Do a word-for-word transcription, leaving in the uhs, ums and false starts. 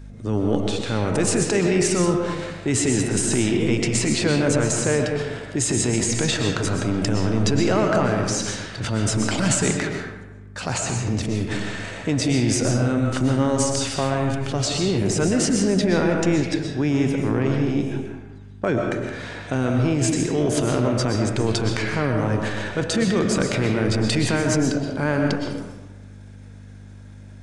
The Watchtower. This is David Eastaugh. This is the C eighty-six show, and as I said, this is a special because I've been delving into the archives to find some classic, classic interview, interviews um, from the last five plus years. And this is an interview I did with Ray Boak. Um, he's the author, alongside his daughter Caroline, of two books that came out in two thousand